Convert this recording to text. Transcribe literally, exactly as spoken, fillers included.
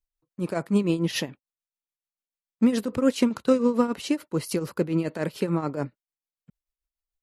никак не меньше. Между прочим, кто его вообще впустил в кабинет архимага?